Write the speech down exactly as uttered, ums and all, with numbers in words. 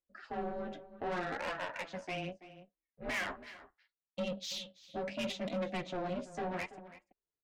food, or uh, I should say map each location individually. So